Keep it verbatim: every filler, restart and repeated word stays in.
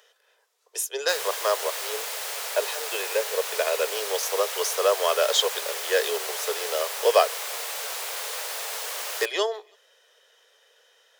بسم الله الرحمن الرحيم. الحمد لله رب العالمين، والصلاة والسلام على أشرف الأنبياء والمرسلين، وبعد. اليوم